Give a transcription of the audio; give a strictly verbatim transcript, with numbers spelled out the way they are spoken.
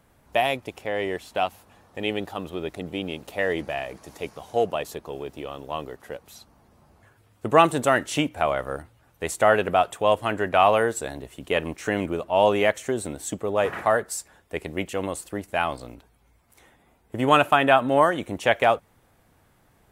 bag to carry your stuff, and even comes with a convenient carry bag to take the whole bicycle with you on longer trips. The Bromptons aren't cheap, however. They start at about twelve hundred dollars, and if you get them trimmed with all the extras and the super light parts, they can reach almost three thousand dollars. If you want to find out more, you can check out